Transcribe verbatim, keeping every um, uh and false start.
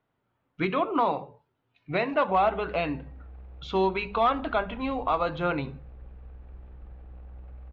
We don't know when the war will end, so we can't continue our journey.